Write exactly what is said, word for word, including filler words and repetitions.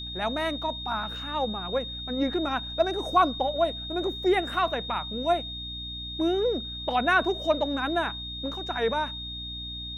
แล้วแม่งก็ปาข้าวมาเว้ยมันยืนขึ้นมาแล้วแม่งก็คว่ำโต๊ะเว้ยแล้วแม่งก็เฟี้ยงข้าวใส่ปากกูเว้ยมึงต่อหน้าทุกคนตรงนั้นน่ะมึงเข้าใจป่ะ